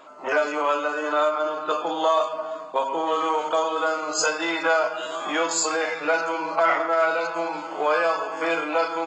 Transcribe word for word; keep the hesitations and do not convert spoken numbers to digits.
يا أيها الذين آمنوا اتقوا الله وقولوا قولا سديدا يصلح لكم أعمالكم ويغفر لكم